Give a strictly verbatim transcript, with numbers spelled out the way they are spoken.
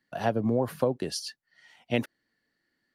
have a more focused. And